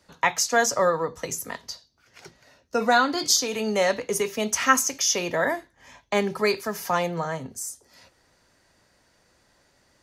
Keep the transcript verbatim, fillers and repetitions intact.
extras or a replacement. The rounded shading nib is a fantastic shader and great for fine lines.